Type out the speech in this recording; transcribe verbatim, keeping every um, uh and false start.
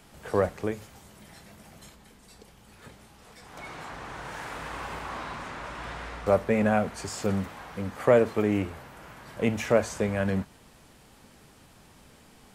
correctly. But I've been out to some incredibly interesting and